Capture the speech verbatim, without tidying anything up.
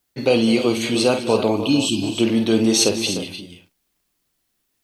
Bali refusa pendant douze ans de lui donner sa fille.